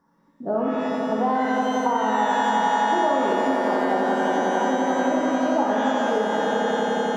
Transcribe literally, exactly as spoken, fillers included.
Đúng, thật ra ờ, cái quan điểm của mình là